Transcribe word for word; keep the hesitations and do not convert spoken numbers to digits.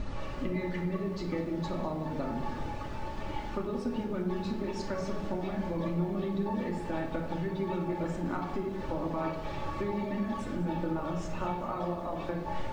and you're committed to getting to all of them. For those of you who are new to the espresso format, what we normally do is that Doctor Hügi will give us an update for about thirty minutes, and then the last half hour of the